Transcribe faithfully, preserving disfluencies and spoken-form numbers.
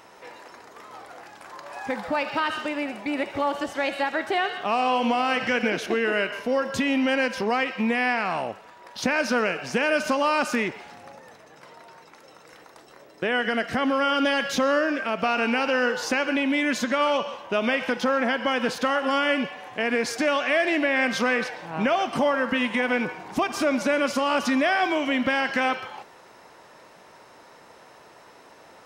Could quite possibly be the closest race ever, Tim. Oh my goodness, we are at fourteen minutes right now. Cesaret, Zeta Selassie. They're gonna come around that turn about another seventy meters to go. They'll make the turn, head by the start line. It is still any man's race. Wow. No quarter be given. Footsome Zeta Selassie now moving back up.